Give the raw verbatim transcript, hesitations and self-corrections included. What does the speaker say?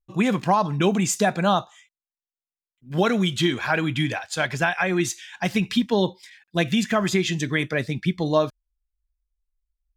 we have a problem. Nobody's stepping up. What do we do? How do we do that? So, because I, I always, I think people like these conversations are great, but I think people love